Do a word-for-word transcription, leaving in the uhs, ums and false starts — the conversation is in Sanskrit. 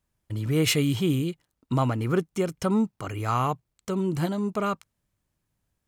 निवेशैः मम निवृत्त्यर्थं पर्याप्तं धनं प्राप्तम्।